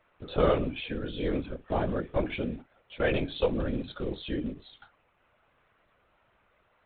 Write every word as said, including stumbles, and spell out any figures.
returned, she resumed her primary function, training submarine school students.